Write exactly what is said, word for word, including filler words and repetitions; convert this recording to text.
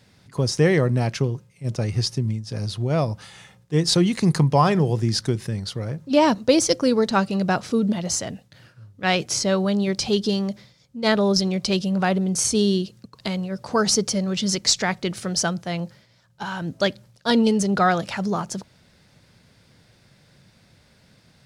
because they are natural antihistamines as well. They, so you can combine all these good things, right? Yeah, basically we're talking about food medicine, right? So when you're taking nettles and you're taking vitamin C and your quercetin, which is extracted from something, um, like onions and garlic have lots of